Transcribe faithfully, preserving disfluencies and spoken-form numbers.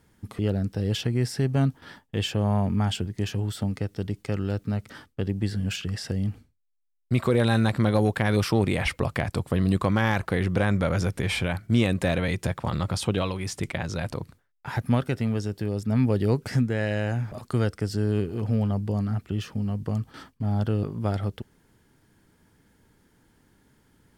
jelen teljes egészében, és a második és a huszonkettedik kerületnek pedig bizonyos részein. Mikor jelennek meg avokádós óriás plakátok, vagy mondjuk a márka és brand bevezetésre? Milyen terveitek vannak? Azt hogyan logisztikázzátok? Hát marketingvezető az nem vagyok, de a következő hónapban, április hónapban már várható.